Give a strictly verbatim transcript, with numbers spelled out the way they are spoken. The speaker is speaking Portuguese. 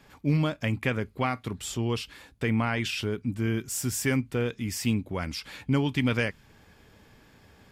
Uma em cada quatro pessoas tem mais de sessenta e cinco anos. Na última década,